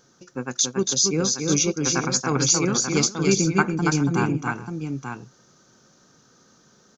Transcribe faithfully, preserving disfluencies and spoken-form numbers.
d'explotació, projecte de restauració i estudi d'impacte ambiental.